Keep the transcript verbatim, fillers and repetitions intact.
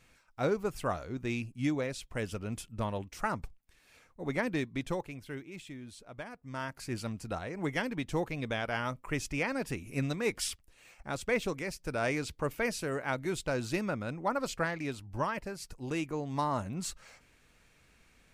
overthrow the U S President Donald Trump. Well, we're going to be talking through issues about Marxism today, and we're going to be talking about our Christianity in the mix. Our special guest today is Professor Augusto Zimmermann, one of Australia's brightest legal minds.